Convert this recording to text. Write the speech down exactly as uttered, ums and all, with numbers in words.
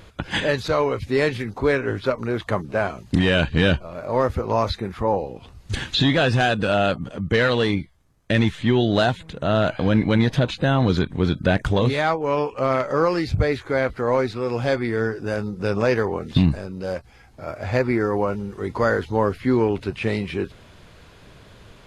And so if the engine quit or something, it was come down. Yeah, yeah. Uh, or if it lost control. So you guys had uh, barely any fuel left uh, when when you touched down? Was it was it that close? Yeah, well, uh, early spacecraft are always a little heavier than, than later ones. Mm. And uh, a heavier one requires more fuel to change it